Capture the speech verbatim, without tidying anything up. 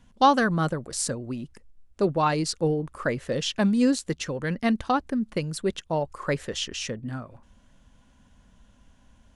While their mother was so weak, the wise old crayfish amused the children and taught them things which all crayfishes should know.